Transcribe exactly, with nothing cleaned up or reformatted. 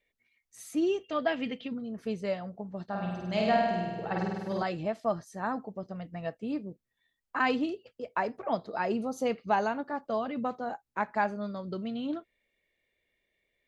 Se toda a vida que o menino fizer um comportamento negativo, a gente for lá e reforçar o comportamento negativo, aí, aí pronto. Aí você vai lá no cartório e bota a casa no nome do menino